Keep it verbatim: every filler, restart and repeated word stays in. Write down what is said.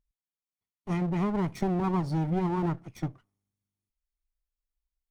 Em bi hev re çûn nava zêwiya wan a biçûk.